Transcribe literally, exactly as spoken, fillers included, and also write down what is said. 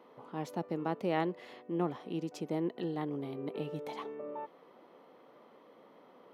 hastapen batean nola iritsi den lanunen egitera.